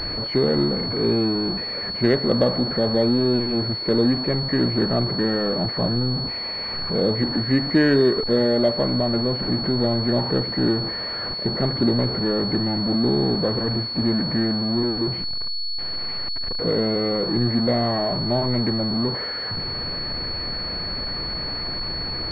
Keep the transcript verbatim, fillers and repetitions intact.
actuel. Et je reste là-bas pour travailler. C'est le week-end que je rentre en famille. Euh, vu, vu que euh, la femme de ma maison se trouve à environ presque cinquante kilomètres de mon boulot, bah, j'avais décidé de, de louer euh, une villa non loin de mon boulot.